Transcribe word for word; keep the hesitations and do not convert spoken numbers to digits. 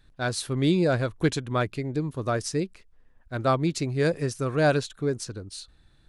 As for me, I have quitted my kingdom for thy sake, and our meeting here is the rarest coincidence.